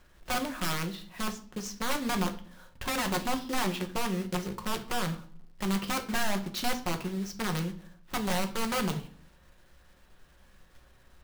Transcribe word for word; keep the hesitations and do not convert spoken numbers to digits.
Farmer Hodge has this one limit told her that he hears your garden isn't quite full, and I can't buy the cheese bucket this morning from there for money.